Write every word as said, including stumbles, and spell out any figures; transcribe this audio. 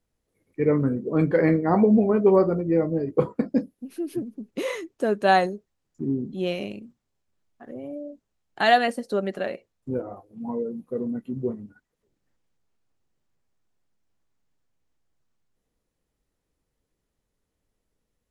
que ir al médico. En, ca- en ambos momentos va a tener que ir al médico. Total. Sí, Bien. A ver. Ahora me haces tú a mí otra vez. ya, vamos a ver, buscar una aquí buena.